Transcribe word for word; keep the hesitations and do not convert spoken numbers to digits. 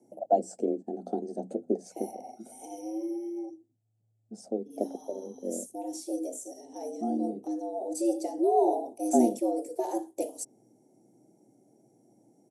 大好きみたいな感じだったんですけど、そういったところで素晴らしいです。はい、はい、あのおじいちゃんの英才教育があって、はい